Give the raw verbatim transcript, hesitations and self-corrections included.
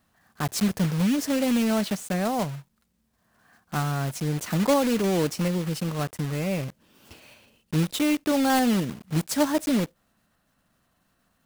아침부터 너무 설레네요 하셨어요. 아, 지금 장거리로 지내고 계신 것 같은데 일주일 동안 미처 하지 못